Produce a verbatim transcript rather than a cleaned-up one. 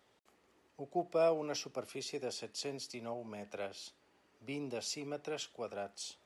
Ocupa una superfície de set-cents dinou metres, vint decímetres quadrats.